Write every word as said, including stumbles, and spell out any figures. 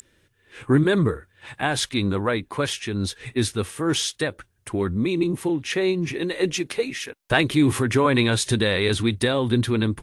Remember, asking the right questions is the first step toward meaningful change in education. Thank you for joining us today as we delved into an important